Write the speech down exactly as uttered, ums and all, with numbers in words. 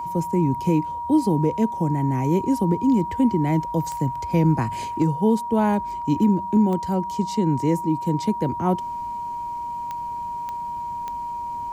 fose-U K uzobe ekhona naye, izobe inge twenty-ninth of September. Ihostwa Immortal Kitchens. Yes, you can check them out.